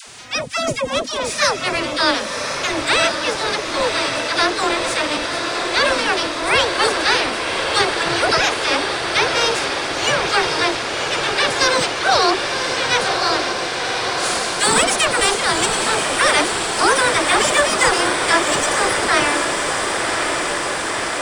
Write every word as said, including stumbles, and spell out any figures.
It seems that Mickey himself never even thought of. And that is one of the cool things about owning a Chevy. Not only are they great road tires, but when you laugh, Sid, that means you are alive. And that's not only cool, that's a lot. The latest information on Mickey Comfort products, log on to w w w dot mickey comfort tires dot com.